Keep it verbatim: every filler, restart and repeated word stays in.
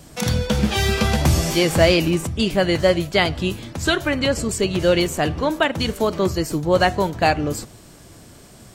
Jessa Ellis, hija de Daddy Yankee, sorprendió a sus seguidores al compartir fotos de su boda con Carlos.